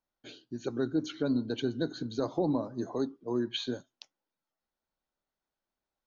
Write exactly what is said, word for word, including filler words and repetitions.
Иҵабыргыҵәҟьаны даҽазнык сыбзахома?- иҳәоит ауаҩԥсы.